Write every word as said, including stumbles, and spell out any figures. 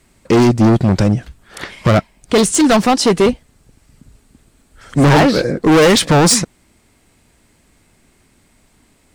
et des hautes montagnes. Voilà. Quel style d'enfant tu étais? Non, euh, ouais, je pense.